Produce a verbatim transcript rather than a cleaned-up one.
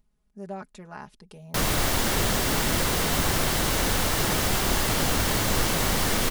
The doctor laughed again.